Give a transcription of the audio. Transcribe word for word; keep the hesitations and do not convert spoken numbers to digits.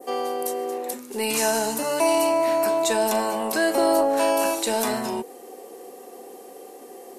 내 영혼이 확정되고 확정